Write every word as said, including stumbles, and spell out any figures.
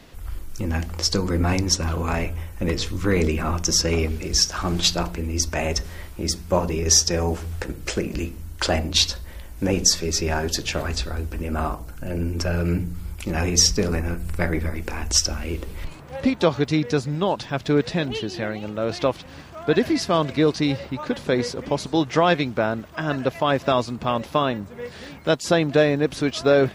you know, still remains that way, and it's really hard to see him. He's hunched up in his bed, his body is still completely clenched, needs physio to try to open him up, and um, you know, he's still in a very, very bad state. Pete Doherty does not have to attend his hearing in Lowestoft, but if he's found guilty, he could face a possible driving ban and a five thousand pound fine. That same day in Ipswich, though,